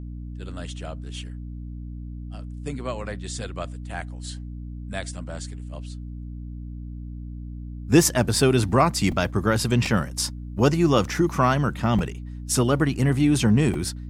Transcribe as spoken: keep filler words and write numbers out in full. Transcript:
did a nice job this year. Uh, think about what I just said about the tackles. Next on Basket and Phelps. This episode is brought to you by Progressive Insurance. Whether you love true crime or comedy, celebrity interviews or news,